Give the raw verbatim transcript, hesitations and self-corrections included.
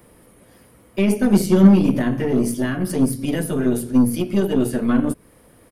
Esta visión militante del Islam se inspira sobre los principios de los hermanos